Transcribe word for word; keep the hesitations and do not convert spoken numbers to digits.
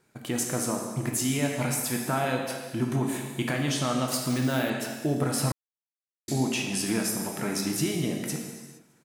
как я сказал, где расцветает любовь. И, конечно, она вспоминает образ очень известного произведения, где